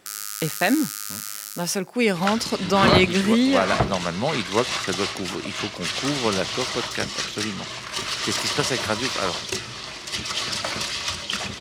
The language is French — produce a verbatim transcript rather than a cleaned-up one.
F M. Mmh. D'un seul coup, il rentre dans voilà, les grilles. Doit, voilà, normalement, il, doit, ça doit couvre, il faut qu'on couvre l'accord podcast, absolument. Qu'est-ce qui se passe avec Radio ? Alors,